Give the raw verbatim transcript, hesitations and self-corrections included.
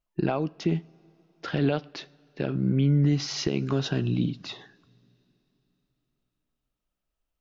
Laute trällert der Minnesänger sein Lied.